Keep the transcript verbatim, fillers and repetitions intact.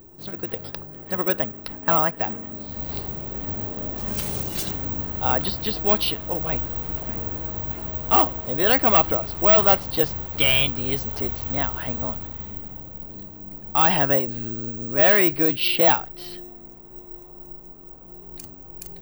It's not a good thing. Never a good thing. I don't like that. Uh, just, just watch it. Oh, wait. Oh, maybe they don't come after us. Well, that's just dandy, isn't it? Now, hang on. I have a very good shout.